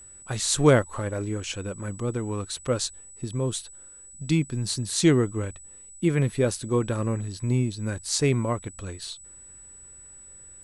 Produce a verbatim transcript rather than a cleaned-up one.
"I swear," cried Alyosha, "that my brother will express his most deep and sincere regret, even if he has to go down on his knees in that same marketplace."